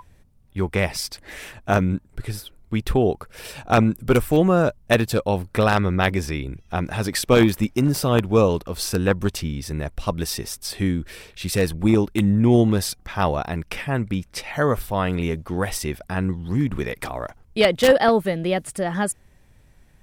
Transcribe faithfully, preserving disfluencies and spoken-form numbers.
your guest, um, because we talk. Um, but a former editor of Glamour magazine um, has exposed the inside world of celebrities and their publicists who, she says, wield enormous power and can be terrifyingly aggressive and rude with it, Cara. Yeah, Joe Elvin, the editor, has